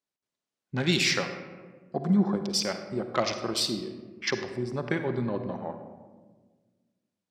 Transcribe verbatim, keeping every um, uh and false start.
Навіщо? Обнюхайтеся, як кажуть в Росії, щоб визнати один одного.